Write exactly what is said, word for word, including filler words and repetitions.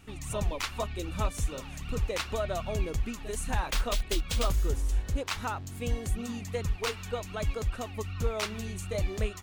I'm a fucking hustler. Put that butter on the beat, that's how I cuff they cluckers. Hip hop fiends need that wake up like a cover girl needs that make